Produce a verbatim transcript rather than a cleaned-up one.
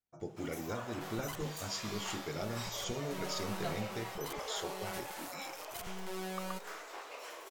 La popularidad del plato ha sido superada solo recientemente por la sopa de judía.